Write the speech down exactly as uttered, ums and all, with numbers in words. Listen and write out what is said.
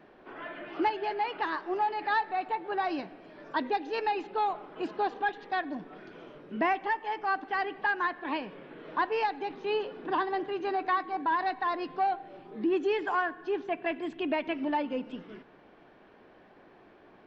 मैं ये नहीं कहा, उन्होंने कहा बैठक बुलाई है। अध्यक्ष जी, मैं इसको इसको स्पष्ट कर दूं, बैठक एक औपचारिकता मात्र है। अभी अध्यक्ष जी, प्रधानमंत्री जी ने कहा कि बारह तारीख को डीजीज और चीफ सेक्रेटरीज की बैठक बुलाई गई थी।